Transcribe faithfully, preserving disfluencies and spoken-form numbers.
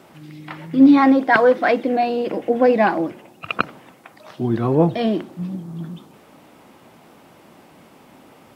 Inihani tawe fa iti may uway raot. Uway raot? Eh.